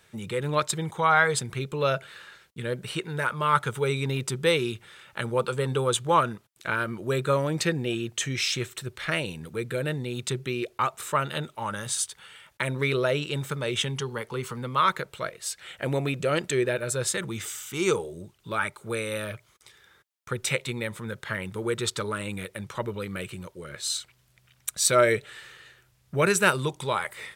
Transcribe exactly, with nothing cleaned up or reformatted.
and you're getting lots of inquiries and people are, you know, hitting that mark of where you need to be and what the vendors want, um, we're going to need to shift the pain. We're going to need to be upfront and honest and relay information directly from the marketplace. And when we don't do that, as I said, we feel like we're protecting them from the pain, but we're just delaying it and probably making it worse. So what does that look like?